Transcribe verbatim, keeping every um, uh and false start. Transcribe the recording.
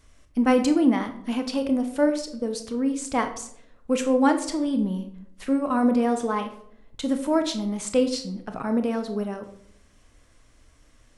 And by doing that, I have taken the first of those three steps which were once to lead me, through Armadale's life, to the fortune and the station of Armadale's widow.